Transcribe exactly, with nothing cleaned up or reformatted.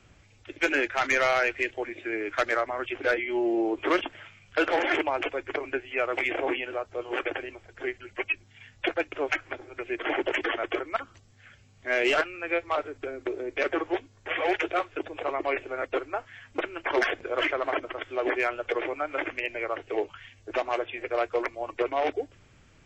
ግን ካሜራ የፖሊስ ካሜራ ማሮች የተለያዩ ትሮች ከውስጥ ማለት ተጠግተው እንደዚህ ያረጉ የሰው እየነጣጠሉ በተለይ መሰከረ ልጆች ተጠግተው እንደዚህ ተፈጥሮ ነበርና ያን ነገር ማለት ቢያደርጉም ሰው በጣም ፍጹም ሰላማዊ ስለነበርና ምንም ሰው ረብሻ ለማስነሳት ፍላጎት ያልነበረውና እነሱም ይሄን ነገር አስተው በጣም ሀላችን የተቀላቀሉ መሆኑን በማወቁ